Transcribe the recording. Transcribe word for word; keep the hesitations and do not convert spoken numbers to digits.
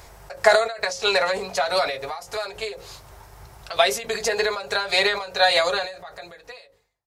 Corona టెస్టులు నిర్వహించారు అనేది. వాస్తవానికి వైసీపీకి చెందిన మంత్ర వేరే మంత్ర ఎవరు అనేది పక్కన పెడితే